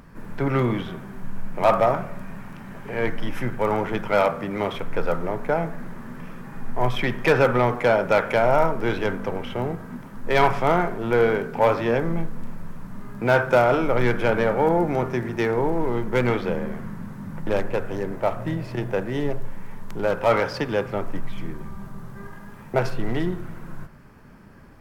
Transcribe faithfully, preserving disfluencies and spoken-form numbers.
Toulouse, Rabat, euh, qui fut prolongé très rapidement sur Casablanca. Ensuite, Casablanca, Dakar, deuxième tronçon. Et enfin, le troisième, Natal, Rio de Janeiro, Montevideo, Buenos Aires. La quatrième partie, c'est-à-dire la traversée de l'Atlantique Sud. Massimi